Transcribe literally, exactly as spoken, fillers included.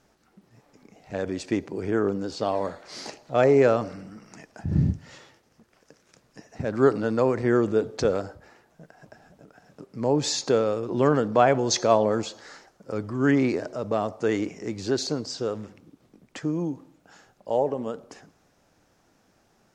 have his people here in this hour. I uh, had written a note here that uh, most uh, learned Bible scholars agree about the existence of two ultimate